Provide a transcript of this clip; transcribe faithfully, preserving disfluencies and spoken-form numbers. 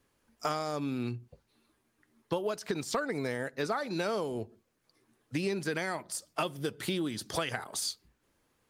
Um, but what's concerning there is I know the ins and outs of the Pee Wee's Playhouse.